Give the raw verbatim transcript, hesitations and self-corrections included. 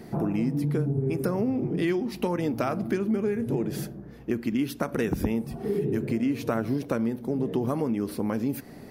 política. Então, eu estou orientado pelos meus eleitores. Eu queria estar presente, eu queria estar justamente com o doutor Ramonilson, mas